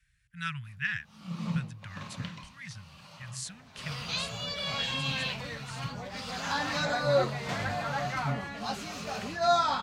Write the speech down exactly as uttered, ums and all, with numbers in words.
And not only that, but the darts are poisoned and soon kill the small creatures.